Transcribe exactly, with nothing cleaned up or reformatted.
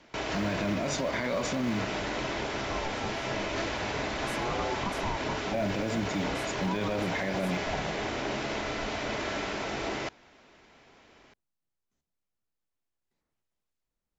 عامة أسوأ حاجة أصلا. لا أنت لازم تيجي اسكندرية، لازم حاجة تانية.